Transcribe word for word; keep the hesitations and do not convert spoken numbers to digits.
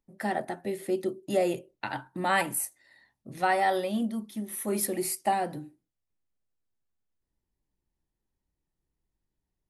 Cara, tá perfeito. E aí, a- mais, vai além do que foi solicitado?